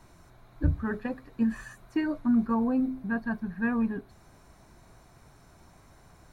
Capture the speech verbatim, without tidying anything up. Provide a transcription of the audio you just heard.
The project is still ongoing but at a very